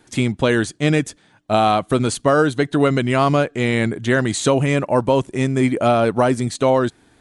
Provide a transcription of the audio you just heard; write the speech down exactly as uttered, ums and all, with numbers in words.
team players in it. Uh, from the Spurs, Victor Wembanyama and Jeremy Sohan are both in the uh, Rising Stars.